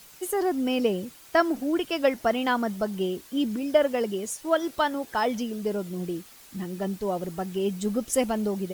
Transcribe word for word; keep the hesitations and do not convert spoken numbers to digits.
ಪರಿಸರದ್ ಮೇಲೆ ತಮ್ ಹೂಡಿಕೆಗಳ್ ಪರಿಣಾಮದ್ ಬಗ್ಗೆ ಈ ಬಿಲ್ಡರ್‌ಗಳ್ಗೆ ಸ್ವಲ್ಪನೂ ಕಾಳ್ಜಿ ಇಲ್ದಿರೋದ್ ನೋಡಿ ನಂಗಂತೂ ಅವ್ರ್ ಬಗ್ಗೆ ಜುಗುಪ್ಸೆ ಬಂದೋಗಿದೆ.